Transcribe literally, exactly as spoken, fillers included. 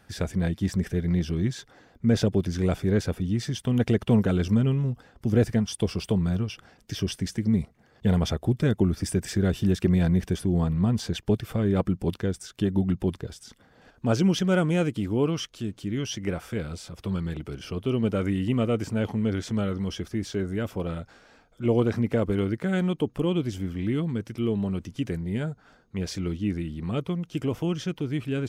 της αθηναϊκής νυχτερινής ζωής μέσα από τις γλαφυρές αφηγήσεις των εκλεκτών καλεσμένων μου που βρέθηκαν στο σωστό μέρος τη σωστή στιγμή. Για να μας ακούτε, ακολουθήστε τη σειρά χίλιες και μία νύχτες του One Man σε Spotify, Apple Podcasts και Google Podcasts. Μαζί μου σήμερα μία δικηγόρος και κυρίως συγγραφέας, αυτό με μέλει περισσότερο, με τα διηγήματά της να έχουν μέχρι σήμερα δημοσιευτεί σε διάφορα λογοτεχνικά περιοδικά, ενώ το πρώτο της βιβλίο με τίτλο «Μονοτική ταινία», μια συλλογή διηγημάτων, κυκλοφόρησε το δύο χιλιάδες